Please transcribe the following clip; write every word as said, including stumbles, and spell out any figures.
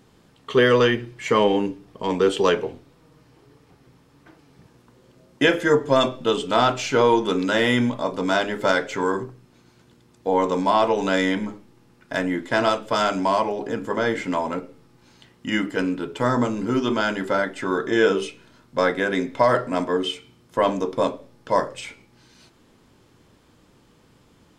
clearly shown on this label. If your pump does not show the name of the manufacturer or the model name and you cannot find model information on it, you can determine who the manufacturer is by getting part numbers from the pump parts.